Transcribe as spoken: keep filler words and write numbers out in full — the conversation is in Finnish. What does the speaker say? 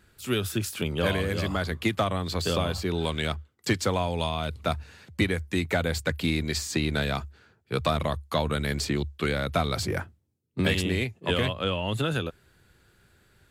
Real Six String, joo. Eli joo. ensimmäisen kitaransa joo. sai silloin ja sitten se laulaa, että pidettiin kädestä kiinni siinä ja jotain rakkauden ensijuttuja ja tällaisia. Niin, eikö niin? Okay. Joo, joo, on siinä siellä.